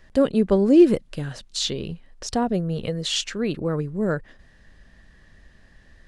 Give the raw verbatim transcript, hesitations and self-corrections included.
"Don't you believe it?" gasped she, stopping me in the street where we were.